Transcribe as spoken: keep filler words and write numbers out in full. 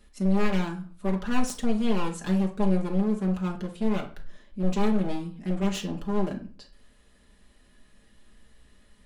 Senora, for the past two years I have been in the northern part of Europe, in Germany and Russia and Poland.